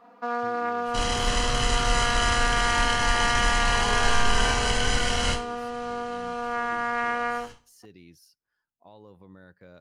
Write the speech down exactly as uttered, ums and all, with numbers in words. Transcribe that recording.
cities all over America